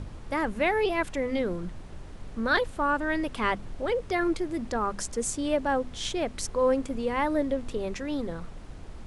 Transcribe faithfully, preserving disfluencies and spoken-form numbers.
That very afternoon, my father and the cat went down to the docks to see about ships going to the island of Tangerino.